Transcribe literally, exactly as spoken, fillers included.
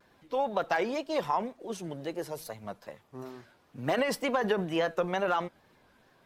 तो बताइए कि हम उस मुद्दे के साथ सहमत है। मैंने इस्तीफा जब दिया तब मैंने राम